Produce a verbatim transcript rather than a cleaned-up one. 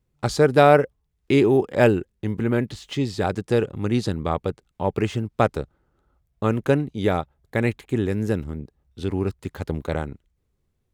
اثر دار A O L implants چھِ زِیٛادٕ تر مریضَن باپتھ آپریشن پتہٕ أنکن یا کنیکٹک لینزن ہٕنٛز ضروٗرت تہِ ختم کران۔